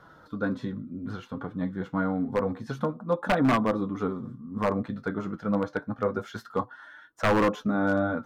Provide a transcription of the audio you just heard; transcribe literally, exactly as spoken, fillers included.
Studenci zresztą pewnie, jak wiesz, mają warunki. Zresztą no, kraj ma bardzo duże warunki do tego, żeby trenować tak naprawdę wszystko. Całoroczne,